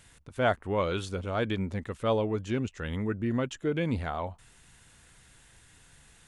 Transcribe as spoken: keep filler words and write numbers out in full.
The fact was that I didn't think a fellow with Jim's training would be much good anyhow.